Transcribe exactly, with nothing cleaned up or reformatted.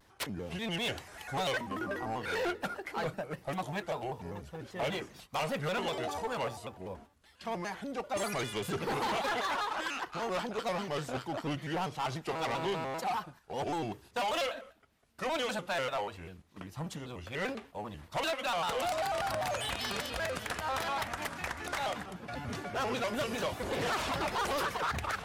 피디님이 얼마큼 했다고. 아니 맛에 변한 것 같아요. 처음에 맛있었고 처음에 한 젓가락 맛있었어요. 처음에 한 젓가락 맛있었고 그 뒤에 한 사십 젓가락은 자, 오. 자 오늘 그분이 오셨다에 나오신 우리 삼촌에서 오시는 어머님 감사합니다. 야 우리 감사합니다.